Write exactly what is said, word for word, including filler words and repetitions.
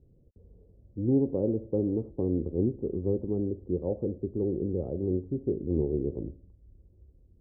Nur weil es beim Nachbarn brennt, sollte man nicht die Rauchentwicklung in der eigenen Küche ignorieren.